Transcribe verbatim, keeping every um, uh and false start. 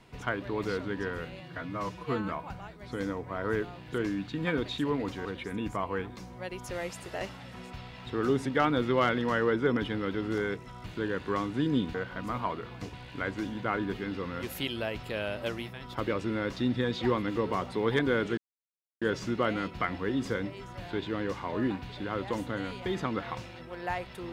太多的这个感到困扰，所以呢，我还会对于今天的气温，我觉得会全力发挥。Ready to race today. 除了 Lucy Garner 之外，另外一位热门选手就是这个 Bronzini， 还蛮好的，来自意大利的选手呢。You feel like a revenge? 他表示呢，今天希望能够把昨天的这个失败呢扳回一城，所以希望有好运。其他的状态呢非常的好。